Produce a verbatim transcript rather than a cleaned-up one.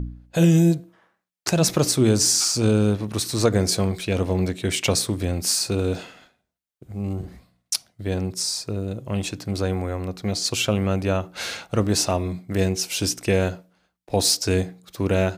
Teraz pracuję z, po prostu z agencją P R-ową od jakiegoś czasu, więc, więc oni się tym zajmują. Natomiast social media robię sam, więc wszystkie posty, które